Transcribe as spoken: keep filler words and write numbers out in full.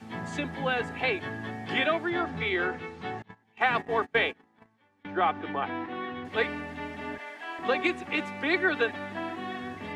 Simple as, hey, get over your fear, have more faith. Drop the mic. Like, like it's it's bigger than